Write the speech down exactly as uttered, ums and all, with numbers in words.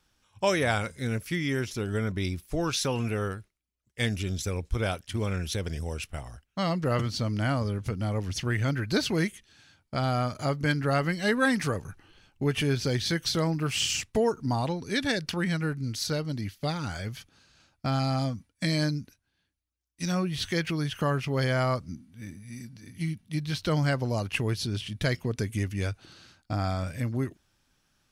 Oh, yeah. In a few years, there are going to be four-cylinder engines that'll put out two hundred seventy horsepower. Well, I'm driving some now that are putting out over three hundred. This week, uh, I've been driving a Range Rover, which is a six-cylinder sport model. It had three hundred seventy-five. Uh, and, you know, you schedule these cars way out. And you, you, you just don't have a lot of choices. You take what they give you. Uh, and we